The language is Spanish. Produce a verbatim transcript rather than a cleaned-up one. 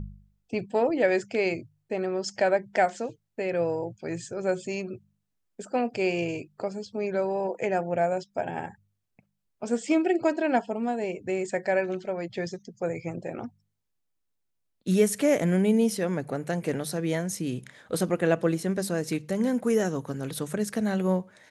Tipo, ya ves que tenemos cada caso, pero pues, o sea, sí, es como que cosas muy luego elaboradas para, o sea, siempre encuentran la forma de, de sacar algún provecho a ese tipo de gente, ¿no? Y es que en un inicio me cuentan que no sabían si, o sea, porque la policía empezó a decir, tengan cuidado cuando les ofrezcan algo